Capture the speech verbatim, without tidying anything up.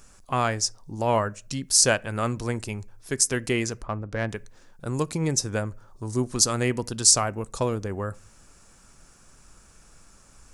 Eyes, large, deep-set, and unblinking, fixed their gaze upon the bandit, and looking into them, Leloup was unable to decide what color they were.